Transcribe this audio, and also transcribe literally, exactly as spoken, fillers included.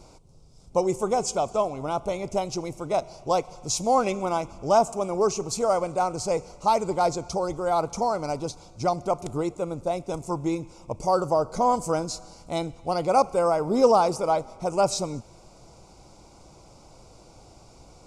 But we forget stuff, don't we? We're not paying attention, we forget. Like this morning when I left, when the worship was here, I went down to say hi to the guys at Torrey Gray Auditorium, and I just jumped up to greet them and thank them for being a part of our conference. And when I got up there, I realized that I had left some